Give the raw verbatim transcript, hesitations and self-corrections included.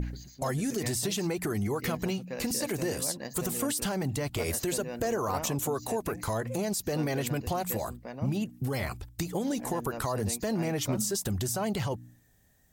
Are you the decision maker in your company? Consider this. For the first time in decades, there's a better option for a corporate card and spend management platform. Meet Ramp, the only corporate card and spend management system designed to help